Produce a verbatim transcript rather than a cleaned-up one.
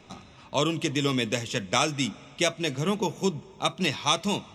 और उनके दिलों में दहशत डाल दी कि अपने घरों को खुद अपने हाथों